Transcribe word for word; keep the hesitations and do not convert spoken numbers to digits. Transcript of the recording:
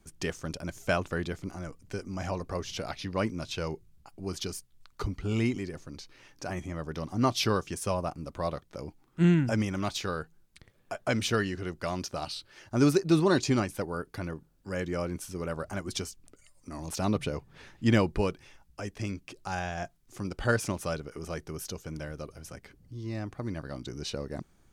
different, and it felt very different, and it, the, my whole approach to actually writing that show was just completely different to anything I've ever done. I'm not sure if you saw that in the product though. Mm. I mean, I'm not sure. I, I'm sure you could have gone to that, and there was there was one or two nights that were kind of rowdy audiences or whatever, and it was just a normal stand-up show, you know. But I think uh, from the personal side of it, it was like there was stuff in there that I was like, yeah, I'm probably never going to do this show again.